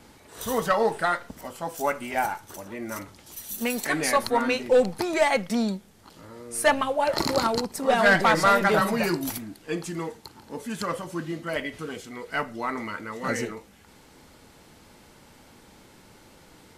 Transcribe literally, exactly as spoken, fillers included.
So say o ka osofo de a odinam. Men kan so for me obi adi. Se ma wa ku a wotu a wo pa so de mu yewu. Enti no office osofo din pra de to ne so no eboa no ma na wa no.